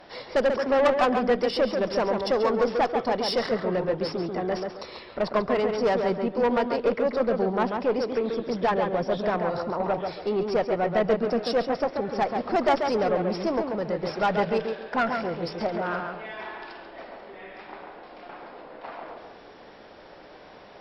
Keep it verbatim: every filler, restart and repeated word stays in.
სადაც კანდიდატი შეძლებს ამ მრჩევლამდე საკუთარი შეხედულებების მიტანას. პრესკონფერენციაზე დიპლომატი ეგრეთ წოდებულ მასკერის პრინციპის დანერგვასაც გამოეხმაურა. ინიციატივა დადებითად შეაფასა, თუმცა იქვე დასწინა, რომ მისი მოქმედების ვადები განხილვის თემაა.